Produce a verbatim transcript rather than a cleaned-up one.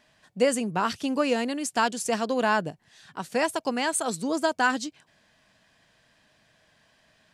Desembarque em Goiânia, no estádio Serra Dourada. A festa começa às duas da tarde.